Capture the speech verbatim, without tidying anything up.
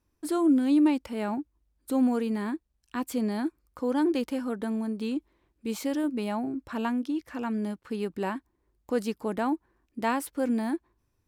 जिगुजौ नै मायथाइयाव, जम'रिनआ आचेनो खौरां दैथायहरदोंमोन दि बिसोरो बेयाव फालांगि खालामनो फैयोब्ला कझिक'डआव दाचफोरनो